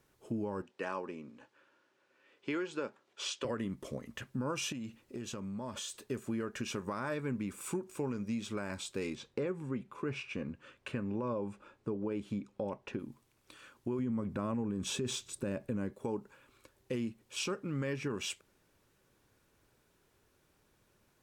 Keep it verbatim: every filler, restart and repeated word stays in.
who are doubting. Here's the starting point. Mercy is a must if we are to survive and be fruitful in these last days. Every Christian can love the way he ought to. William MacDonald insists that, and I quote, a certain measure of